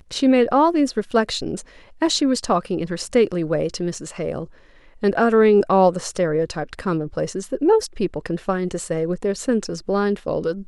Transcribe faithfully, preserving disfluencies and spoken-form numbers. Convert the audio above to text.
She made all these reflections as she was talking in her stately way to Missus Hale, and uttering all the stereotyped commonplaces that most people can find to say with their senses blindfolded.